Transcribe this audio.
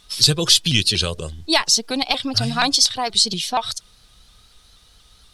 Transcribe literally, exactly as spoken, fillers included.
Ze hebben ook spiertjes al dan? Ja, ze kunnen echt met hun handjes grijpen ze die vacht.